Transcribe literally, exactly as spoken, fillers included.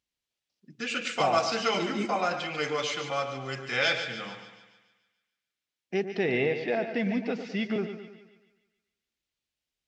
Deixa eu te falar, tá. Você já ouviu e... falar de um negócio chamado E T F, não? E T F, é, tem muitas siglas.